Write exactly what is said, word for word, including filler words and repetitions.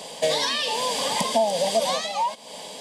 어, 먹었다.